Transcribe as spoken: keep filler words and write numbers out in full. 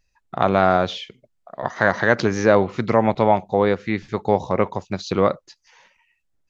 على ش... ح- حاجات لذيذة أوي، في دراما طبعا قوية، في في قوة خارقة في نفس الوقت.